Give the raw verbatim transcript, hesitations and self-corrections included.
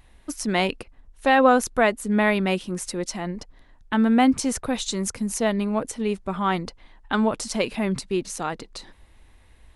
to make, farewell spreads and merrymakings to attend, and momentous questions concerning what to leave behind and what to take home to be decided.